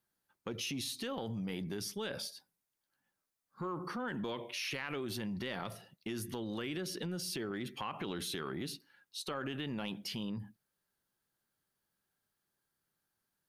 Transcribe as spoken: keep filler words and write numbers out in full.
but she still made this list. Her current book, Shadows in Death, is the latest in the series, popular series, started in nineteen